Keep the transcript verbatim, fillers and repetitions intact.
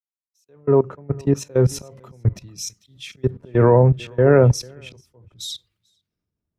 Several committees have subcommittees, each with their own chair and special focus.